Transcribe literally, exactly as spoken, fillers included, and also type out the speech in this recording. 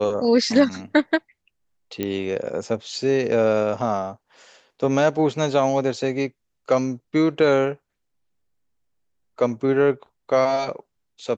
पूछ लो। हम्म, ठीक है सबसे अ, हाँ, तो मैं पूछना चाहूंगा तेरे से कि कंप्यूटर कंप्यूटर का